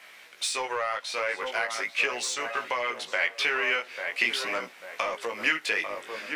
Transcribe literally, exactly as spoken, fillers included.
silver oxide, which actually kills superbugs, bacteria, keeps them uh, from mutating.